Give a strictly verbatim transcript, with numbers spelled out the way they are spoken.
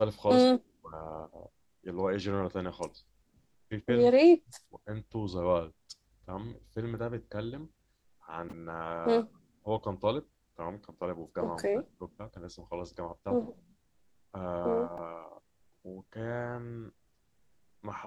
مختلف خالص، امم و- اللي هو ايه جنرال تانية خالص. في يا فيلم ريت. انتو ذا وايلد. تمام، الفيلم ده بيتكلم عن آه، امم هو كان طالب. تمام، كان طالب وفي جامعة اوكي. وبتاع، كان لسه مخلص الجامعة بتاعته. امم امم آه وكان مح...